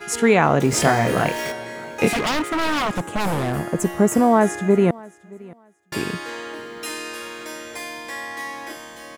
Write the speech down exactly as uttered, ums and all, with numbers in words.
It's a reality star I like. If you aren't familiar with a Cameo, it's a personalized video.